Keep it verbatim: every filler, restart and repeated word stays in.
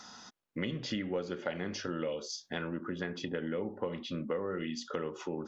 Minty was a financial loss and represented a low point in Bowery's colorful